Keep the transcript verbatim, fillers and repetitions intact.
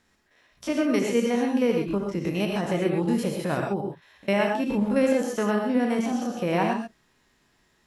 최근 메시지, 한겨레 리포트 등의 과제를 모두 제출하고 매학기 본부에서 지정한 훈련에 참석해야